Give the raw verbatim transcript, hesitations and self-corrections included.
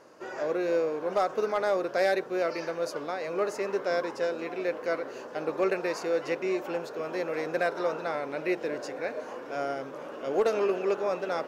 ஒரு ரொம்ப அற்புதமான ஒரு தயாரிப்பு அப்படின்ற மாதிரி சொல்லலாம். எங்களோட சேர்ந்து தயாரித்த little Edgar and golden ratio ஜெட்டி ஃபிலிம்ஸ்க்கு வந்து என்னுடைய இந்த நேரத்தில் வந்து நான் நன்றியை தெரிவிச்சுக்கிறேன். ஊடகங்கள் உங்களுக்கும் வந்து நான்